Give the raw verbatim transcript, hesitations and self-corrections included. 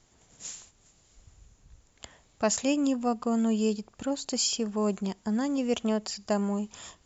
последний вагон уедет просто сегодня она не вернется домой